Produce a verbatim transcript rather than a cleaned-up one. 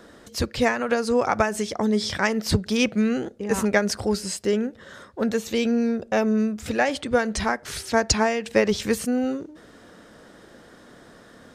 zu kehren oder so, aber sich auch nicht reinzugeben, ja. ist ein ganz großes Ding. Und deswegen ähm, vielleicht über einen Tag verteilt werde ich wissen,